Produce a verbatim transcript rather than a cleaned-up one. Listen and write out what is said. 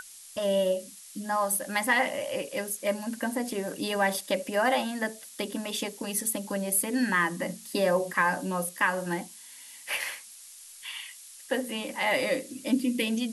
É, nossa, mas é, é, é- é muito cansativo. E eu acho que é pior ainda tu ter que mexer com isso sem conhecer nada, que é o ca- nosso caso, né? Tipo assim, é, é, a gente entende